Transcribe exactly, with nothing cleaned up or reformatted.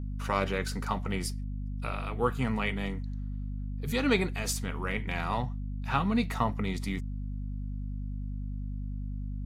projects and companies uh, working on Lightning. If you had to make an estimate right now, how many companies do you